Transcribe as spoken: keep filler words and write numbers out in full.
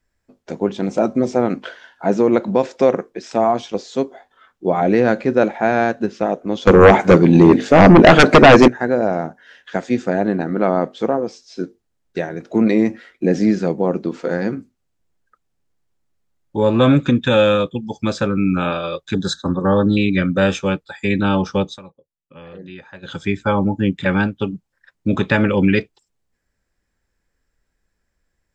تاكلش. انا ساعات مثلا عايز اقول لك بفطر الساعة عشرة الصبح، وعليها كده لحد الساعة اتناشر واحدة بالليل. فمن الاخر كده عايزين حاجة خفيفة يعني نعملها بسرعة، بس يعني تكون ايه، لذيذة برضو، فاهم؟ والله ممكن ت- تطبخ مثلا آه، كبدة اسكندراني جنبها شوية طحينة وشوية سلطة. آه، حلو. دي حاجة خفيفة. وممكن كمان تطبخ، ممكن تعمل أومليت.